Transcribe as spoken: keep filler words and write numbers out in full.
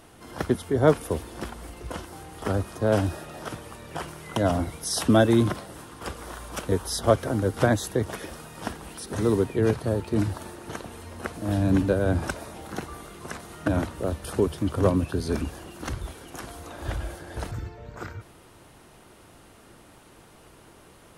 It's be hopeful. But uh, yeah, it's muddy. It's hot under plastic. It's a little bit irritating. And uh, yeah, about fourteen kilometers in.